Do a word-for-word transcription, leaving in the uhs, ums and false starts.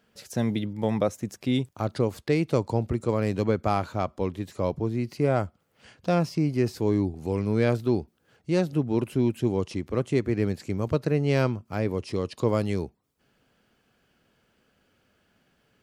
Chcem byť bombastický. A čo v tejto komplikovanej dobe pácha politická opozícia? Tá si ide svoju voľnú jazdu. Jazdu burcujúcu voči protiepidemickým opatreniam aj voči očkovaniu.